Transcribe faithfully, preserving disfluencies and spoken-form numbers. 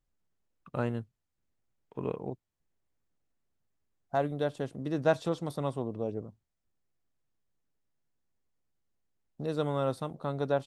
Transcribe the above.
Aynen. O da o, her gün ders çalışma. Bir de ders çalışmasa nasıl olurdu acaba? Ne zaman arasam kanka ders